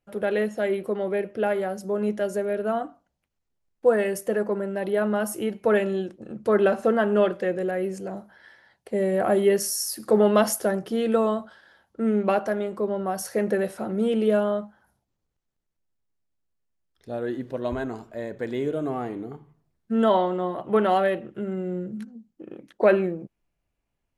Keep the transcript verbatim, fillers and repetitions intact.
naturaleza y como ver playas bonitas de verdad, pues te recomendaría más ir por el, por la zona norte de la isla, que ahí es como más tranquilo, mm, va también como más gente de familia. Claro, y por lo menos, eh, peligro no hay, ¿no? No, no, bueno, a ver, mm, ¿cuál?